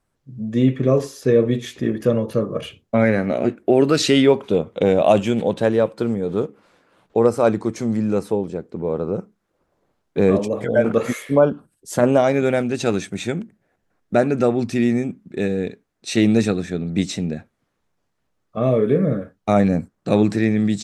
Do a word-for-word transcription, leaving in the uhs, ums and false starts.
D Plus Sea Beach diye bir tane otel var. Aynen. Orada şey yoktu. Ee, Acun otel yaptırmıyordu. Orası Ali Koç'un villası olacaktı bu arada. Ee, Allah çünkü onu ben da büyük ihtimal seninle aynı dönemde çalışmışım. Ben de Double Tree'nin e, şeyinde çalışıyordum. Beach'inde. Aa, öyle mi? Aynen. Double Tree'nin